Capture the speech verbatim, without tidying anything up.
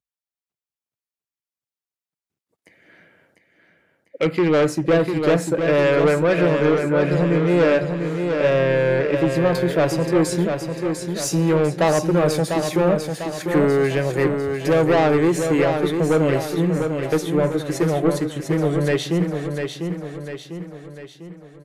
Ok, je vois, super efficace. Euh, ouais, moi, j'aurais moi, bien aimé euh, euh, effectivement un truc sur la santé aussi. Si on part un peu dans la science-fiction, ce que j'aimerais bien voir arriver, c'est un peu ce qu'on voit dans les films. Je sais pas si tu vois un peu ce que c'est, mais en gros, c'est que tu te mets dans une machine, dans une machine, dans une machine, dans une machine.